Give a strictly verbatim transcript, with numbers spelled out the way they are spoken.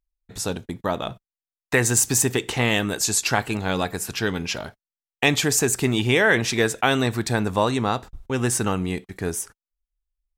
episode of Big Brother, there's a specific cam that's just tracking her like it's the Truman Show. And Trish says, can you hear her? And she goes, only if we turn the volume up. We listen on mute because